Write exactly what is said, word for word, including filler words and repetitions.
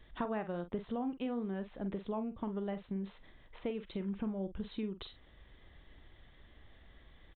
However, this long illness and this long convalescence saved him from all pursuit.